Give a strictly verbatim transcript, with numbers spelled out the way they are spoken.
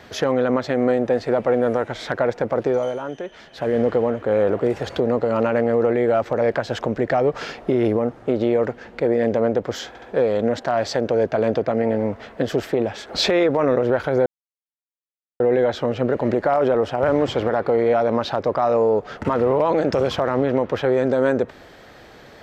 En la máxima intensidad para intentar sacar este partido adelante, sabiendo que, bueno, que lo que dices tú, ¿no? Que ganar en Euroliga fuera de casa es complicado y, bueno, y Gior, que evidentemente pues, eh, no está exento de talento también en, en sus filas. Sí, bueno, los viajes de Euroliga son siempre complicados, ya lo sabemos, es verdad que hoy además ha tocado madrugón, entonces ahora mismo pues evidentemente